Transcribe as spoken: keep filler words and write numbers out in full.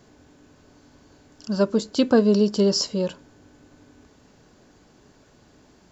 запусти повелители сфер